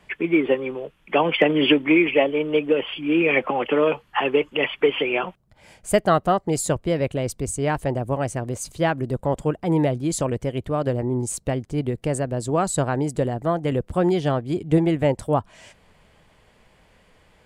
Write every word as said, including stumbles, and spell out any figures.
des animaux. Donc, ça nous oblige d'aller négocier un contrat avec la S P C A. Cette entente mise sur pied avec la S P C A afin d'avoir un service fiable de contrôle animalier sur le territoire de la municipalité de Casabazois sera mise de l'avant dès le premier janvier deux mille vingt-trois.